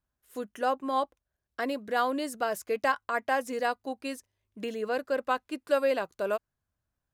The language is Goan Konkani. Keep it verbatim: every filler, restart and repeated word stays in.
फुटलॉ मॉप आनी ब्रावनीज बास्केट आटा झीरा कुकीज डिलिव्हर करपाक कितलो वेळ लागतलो ?